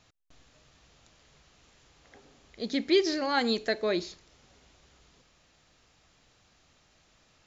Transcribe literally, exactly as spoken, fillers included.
и кипит желаний такой